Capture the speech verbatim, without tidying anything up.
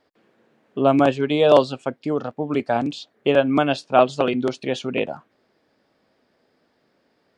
La majoria dels efectius republicans eren menestrals de la indústria surera.